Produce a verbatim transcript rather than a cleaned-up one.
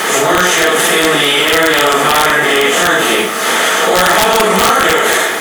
worshipped in the area of modern-day Turkey? Or how about Marduk,